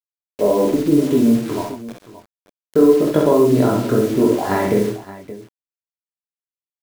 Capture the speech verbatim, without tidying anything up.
uh, within Teams Talk. So first of all, we are going to add